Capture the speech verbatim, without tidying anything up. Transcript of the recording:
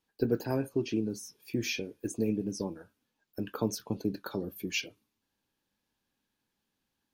The botanical genus "Fuchsia" is named in his honor, and consequently the color fuchsia.